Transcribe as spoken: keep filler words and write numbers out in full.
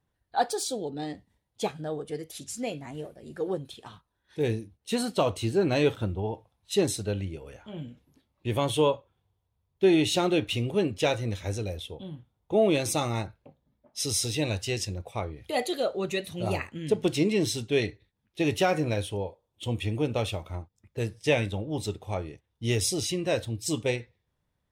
啊，这是我们讲的我觉得体制内男友的一个问题啊。对，其实找体制内男友很多现实的理由呀，嗯，比方说对于相对贫困家庭的孩子来说，嗯，公务员上岸是实现了阶层的跨越。对啊，这个我觉得同意啊，嗯，这不仅仅是对这个家庭来说从贫困到小康的这样一种物质的跨越，也是心态从自卑